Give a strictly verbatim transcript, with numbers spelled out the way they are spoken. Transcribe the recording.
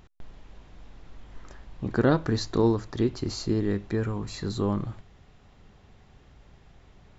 игра престолов третья серия первого сезона